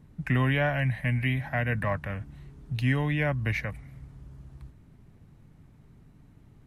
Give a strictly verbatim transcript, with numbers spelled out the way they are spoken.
Gloria and Henry had a daughter, Gioia Bishop.